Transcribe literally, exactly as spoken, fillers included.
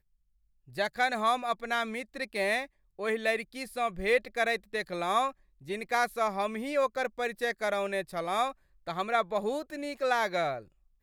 जखन हम अपना मित्रकेँ ओहि लड़कीसँ भेँट करैत देखलहुँ जिनकासँ हमहि ओकर परिचय करौने छलहुँ तऽ हमरा बहुत नीक लागल।